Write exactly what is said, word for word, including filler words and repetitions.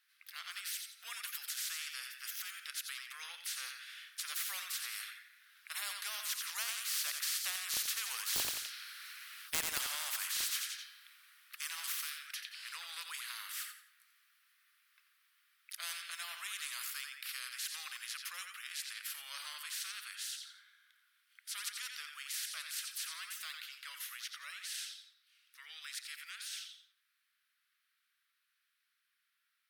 And it's wonderful to see the, the food that's been brought to, to the front here, and how God's grace extends to us in the harvest, in our food, in all that we have. And, and our reading, I think, uh, this morning is appropriate, isn't it, for a harvest service. So it's good that we spend some time thanking God for his grace, for all he's given us.